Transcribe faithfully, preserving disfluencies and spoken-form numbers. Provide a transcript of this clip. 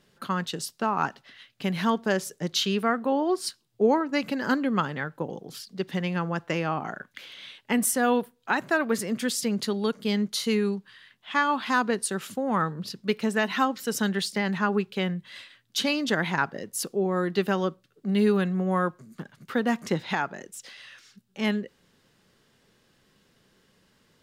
conscious thought can help us achieve our goals, or they can undermine our goals, depending on what they are. And so I thought it was interesting to look into how habits are formed, because that helps us understand how we can change our habits or develop new and more productive habits. And